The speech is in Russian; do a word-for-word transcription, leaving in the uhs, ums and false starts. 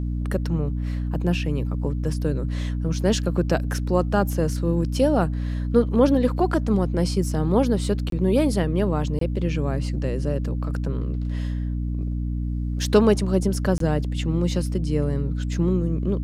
к этому отношения какого-то достойного. Потому что, знаешь, какая-то эксплуатация своего тела, ну, можно легко к этому относиться, а можно все-таки, ну, я не знаю, мне важно, я переживаю всегда из-за этого, как там, что мы этим хотим сказать, почему мы сейчас это делаем, почему мы, ну,